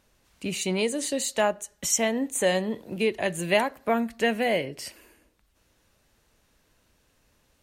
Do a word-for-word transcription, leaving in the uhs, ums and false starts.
Die chinesische Stadt Shenzhen gilt als Werkbank der Welt.